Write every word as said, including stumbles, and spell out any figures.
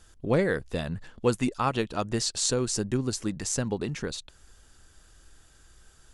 Where, then, was the object of this so sedulously dissembled interest?